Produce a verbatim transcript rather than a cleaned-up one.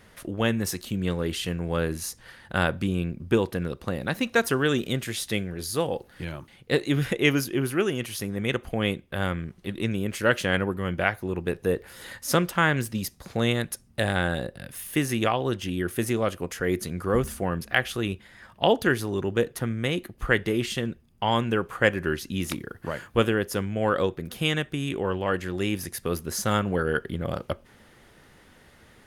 when this accumulation was uh, being built into the plan. I think that's a really interesting result. Yeah, it, it, it was it was really interesting. They made a point um, in, in the introduction. I know we're going back a little bit, that sometimes these plant uh, physiology or physiological traits and growth forms actually alters a little bit to make predation on their predators easier. Right. Whether it's a more open canopy or larger leaves exposed to the sun, where you know a, a